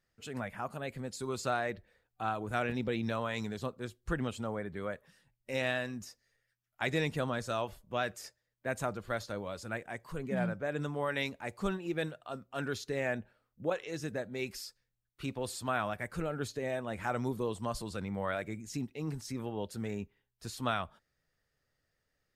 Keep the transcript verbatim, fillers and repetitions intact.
like, how can I commit suicide uh, without anybody knowing? And there's no, there's pretty much no way to do it. And I didn't kill myself, but that's how depressed I was. And I, I couldn't get mm-hmm. out of bed in the morning. I couldn't even um, understand what is it that makes people smile. Like I couldn't understand like how to move those muscles anymore. Like it seemed inconceivable to me to smile.